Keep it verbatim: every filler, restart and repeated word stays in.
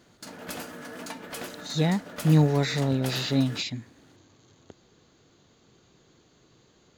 Я не уважаю женщин.